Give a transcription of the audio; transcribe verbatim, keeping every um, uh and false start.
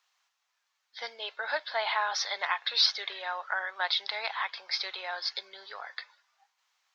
The Neighborhood Playhouse and Actors Studio are legendary acting studios in New York.